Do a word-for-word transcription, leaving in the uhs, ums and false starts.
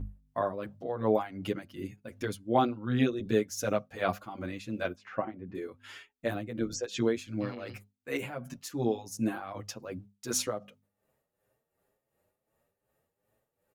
are like borderline gimmicky. Like there's one really big setup payoff combination that it's trying to do. And I get into a situation where mm-hmm. like they have the tools now to like disrupt